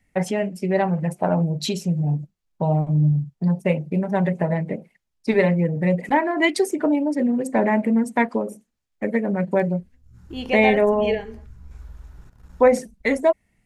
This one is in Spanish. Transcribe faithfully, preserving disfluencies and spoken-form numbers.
Si, si hubiéramos gastado muchísimo con, no sé, irnos a un restaurante, si hubiera sido diferente. No, no, de hecho sí comimos en un restaurante unos tacos, ahorita que me acuerdo. ¿Y qué tal Pero, estuvieron? pues, está